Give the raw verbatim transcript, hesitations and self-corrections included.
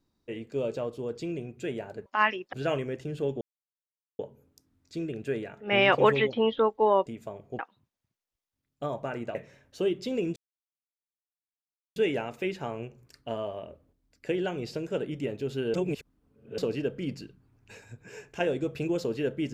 一个叫做精灵坠崖的巴黎，不知道你有没有听说过精灵坠崖？没有，我只听说过地方。哦，巴厘岛。所以精灵坠崖非常呃，可以让你深刻的一点就是手机的壁纸，它有一个苹果手机的壁纸